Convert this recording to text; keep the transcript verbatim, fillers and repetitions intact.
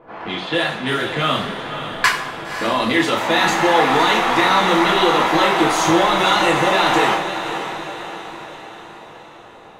He's set. Here it comes. Oh, and here's a fastball right down the middle of the plate that swung on and hit out to